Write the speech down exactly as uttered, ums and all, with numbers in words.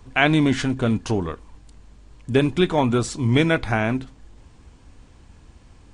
animation controller. Then click on this minute hand